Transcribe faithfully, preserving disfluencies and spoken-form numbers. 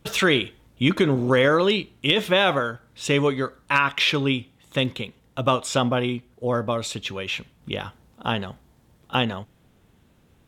Three, you can rarely, if ever, say what you're actually thinking about somebody or about a situation. Yeah, I know. I know.